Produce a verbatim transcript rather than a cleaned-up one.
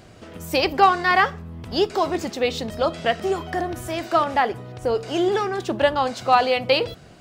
Safe గా ఉన్నారా? ఈ కోవిడ్ సిచ్యువేషన్స్ లో ప్రతి ఒక్కరం సేఫ్ గా ఉండాలి. సో ఇల్లును శుభ్రంగా ఉంచుకోవాలి అంటే